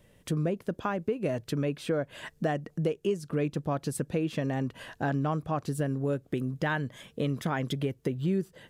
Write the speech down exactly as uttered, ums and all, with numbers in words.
to make the pie bigger, to make sure that there is greater participation and uh, non-partisan work being done in trying to get the youth